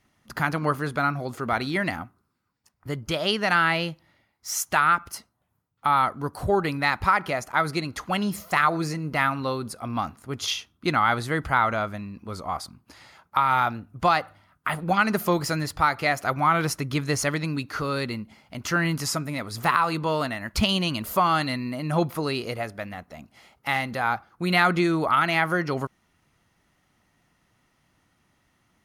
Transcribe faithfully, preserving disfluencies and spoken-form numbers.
Content Warfare has been on hold for about a year now. The day that I stopped uh, recording that podcast, I was getting twenty thousand downloads a month, which, you know, I was very proud of and was awesome. Um, but I wanted to focus on this podcast. I wanted us to give this everything we could and and turn it into something that was valuable and entertaining and fun, and, and hopefully it has been that thing. And uh, we now do, on average, over